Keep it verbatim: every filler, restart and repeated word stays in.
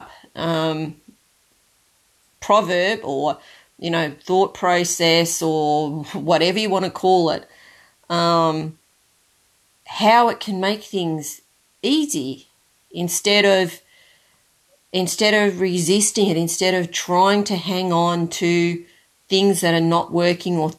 um, proverb or, you know, thought process or whatever you want to call it, um, how it can make things easy instead of instead of resisting it, instead of trying to hang on to things that are not working or